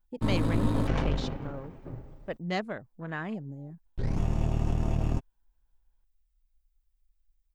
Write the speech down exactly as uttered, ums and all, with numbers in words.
It may ring in patient mode, but never when I am there.